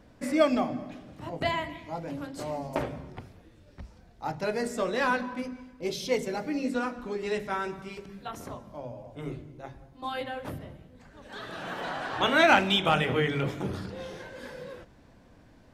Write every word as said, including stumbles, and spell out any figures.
Sì o no? Va bene. Va bene. Oh. Attraversò le Alpi e scese la penisola con gli elefanti. La so. Oh. Mm. Dai. Moira Orfei. Ma non era Annibale quello?